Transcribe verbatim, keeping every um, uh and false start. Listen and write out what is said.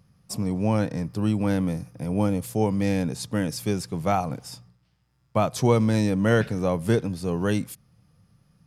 Approximately one in three women and one in four men experience physical violence. About twelve million Americans are victims of rape.